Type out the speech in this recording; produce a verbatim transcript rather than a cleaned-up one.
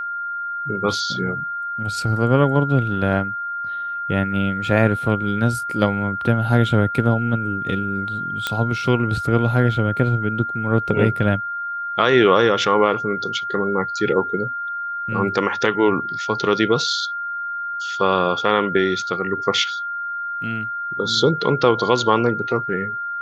بس يعني. بس خلي بالك برضه ال يعني مش عارف، هو الناس لما بتعمل حاجة شبه كده، هم ال... ال... صحاب الشغل بيستغلوا حاجة شبه كده فبيدوك مرتب أي مم. كلام. ايوه ايوه، عشان هو بيعرف ان انت مش هتكمل معاه كتير او كده، او مم. انت محتاجه الفترة دي بس، ففعلا بيستغلوك فشخ. مم. بس انت انت غصب عنك بتروح ايه.